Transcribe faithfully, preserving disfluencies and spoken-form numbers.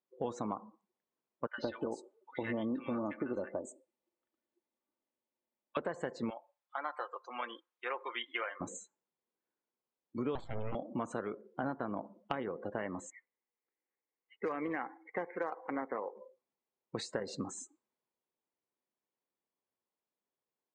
王様、私をお部屋に赴ってください。私たちもあなたと共に喜び祝います。ブドウ酒にも勝るあなたの愛をたたえます。人は皆ひたすらあなたをお慕いします。